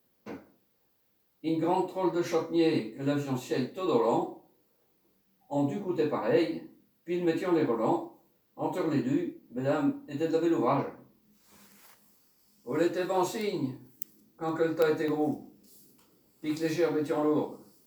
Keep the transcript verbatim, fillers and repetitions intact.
Une grande troll de chotnier que l'avion ciel tout long, en du côté pareil, puis le mettions les relents, entre les deux, mesdames, était de la belle ouvrage. On était bon signe, quand que le tas était gros, puis que les gerbes étaient lourdes.